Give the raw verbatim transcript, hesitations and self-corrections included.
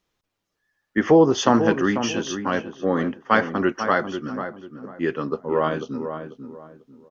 Before the sun had reached its high point, five hundred tribesmen appeared on the horizon.